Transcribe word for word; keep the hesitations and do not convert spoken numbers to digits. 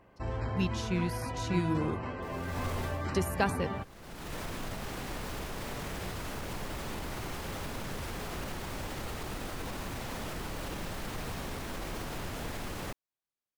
we choose to discuss it.